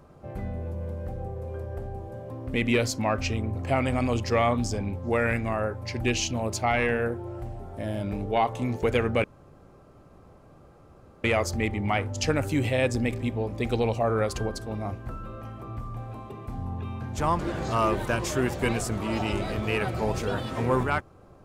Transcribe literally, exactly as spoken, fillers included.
Maybe us marching, pounding on those drums and wearing our traditional attire and walking with everybody else maybe might turn a few heads and make people think a little harder as to what's going on. Jump of that truth, goodness, and beauty in Native culture. And we're